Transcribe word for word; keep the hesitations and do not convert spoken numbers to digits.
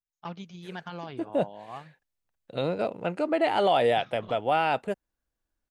เอาดีๆมันอร่อยหรอเออก็มันก็ไม่ได้อร่อยอ่ะแต่แบบว่าเพื่อ